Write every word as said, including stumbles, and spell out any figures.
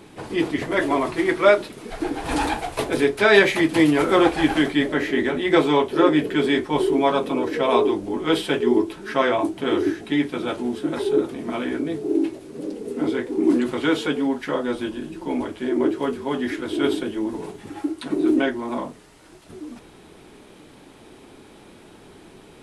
Itt is megvan a képlet. Ez egy teljesítménnyel, örökítő képességgel igazolt, rövid, közép-hosszú maratonos családokból összegyúrt saját törzs. kétezer-húszra ezt szeretném elérni. Ezek mondjuk az összegyúrtság, ez egy, egy komoly téma, hogy, hogy hogy is lesz összegyúrva. Ez megvan a